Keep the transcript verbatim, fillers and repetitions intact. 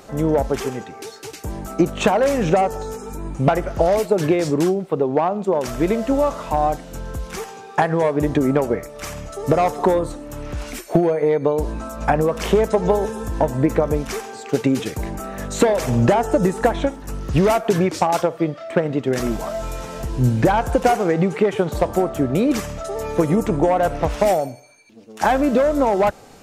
new opportunities. It challenged us, but it also gave room for the ones who are willing to work hard and who are willing to innovate. But of course, who are able and who are capable of becoming strategic. So that's the discussion you have to be part of in twenty twenty-one. That's the type of education support you need for you to go out and perform. And we don't know what